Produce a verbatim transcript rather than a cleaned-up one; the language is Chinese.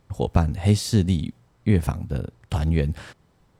伙伴黑势力乐坊的团员，